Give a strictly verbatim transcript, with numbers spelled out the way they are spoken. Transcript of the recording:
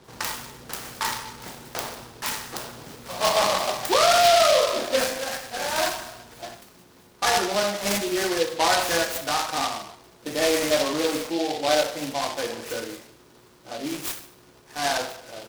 Hi everyone, Andy here with Bartech dot com. Today we have a really cool light up ping pong table to show you. Uh, these have uh,